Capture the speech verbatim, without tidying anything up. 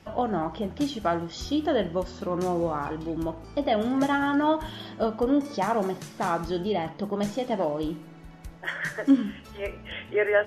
o no, che anticipa l'uscita del vostro nuovo album, ed è un brano eh, con un chiaro messaggio diretto, come siete voi. In realtà